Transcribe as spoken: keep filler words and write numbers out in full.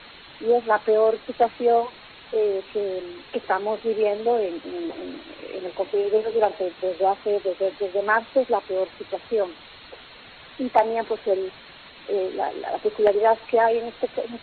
y es la peor situación eh, que, que estamos viviendo en, en, en el conflicto durante desde hace desde, desde marzo. Es la peor situación, y también pues el, eh, la, la peculiaridad que hay en este, en